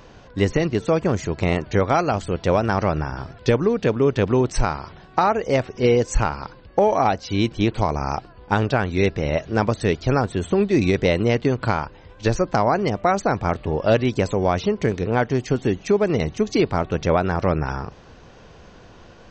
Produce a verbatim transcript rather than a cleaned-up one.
le sen de so yong shu kan de ga la so de wa na ro na w w w dot r f a dot org 地图了按照粤版那么是前两次送对粤版那段卡这是台湾年八三帕度而里也是华盛顿跟亚洲出自九八年九七帕度这湾那罗南